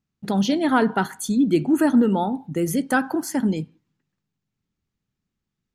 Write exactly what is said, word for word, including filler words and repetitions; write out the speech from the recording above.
en général partie des gouvernements des États concernés.